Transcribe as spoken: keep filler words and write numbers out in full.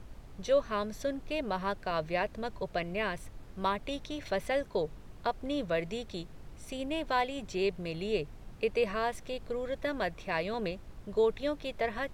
जो हाम्सुन के महाकाव्यात्मक उपन्यास, माटी की फसल को, अपनी वर्दी की, सीने वाली जेब में लिए, इतिहास के क्रूरतम अध्यायों में, गोटियों की तरह